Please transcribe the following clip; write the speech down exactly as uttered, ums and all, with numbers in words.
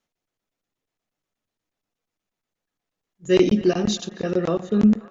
They eat lunch together often.